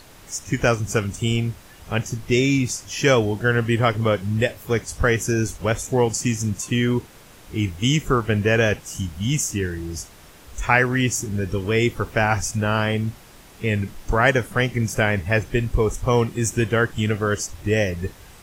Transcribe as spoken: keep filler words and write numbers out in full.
It's two thousand seventeen. On today's show, we're going to be talking about Netflix prices, Westworld Season two, a V for Vendetta T V series, Tyrese and the delay for Fast nine, and Bride of Frankenstein has been postponed. Is the Dark Universe dead?